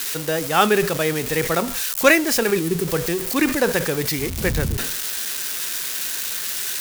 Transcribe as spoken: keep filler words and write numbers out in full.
இந்த யாமிருக்க பயமே திரைப்படம் குறைந்த செலவில் எடுக்கப்பட்டு குறிப்பிடத்தக்க வெற்றியை பெற்றது.